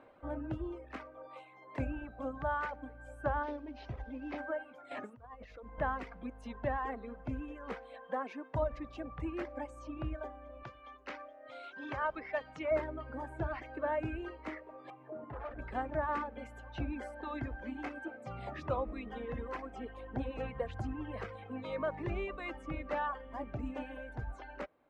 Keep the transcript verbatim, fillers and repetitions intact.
Мир, ты была бы самой счастливой. Знаешь, он так бы тебя любил, даже больше, чем ты просила. Я бы хотела в глазах твоих только радость чистую видеть, чтобы ни люди, ни дожди не могли бы тебя обидеть.